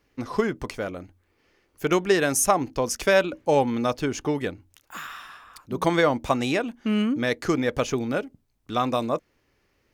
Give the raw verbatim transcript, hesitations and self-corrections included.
sju på kvällen. För då blir det en samtalskväll om naturskogen. Då kommer vi ha en panel mm. med kunniga personer, bland annat.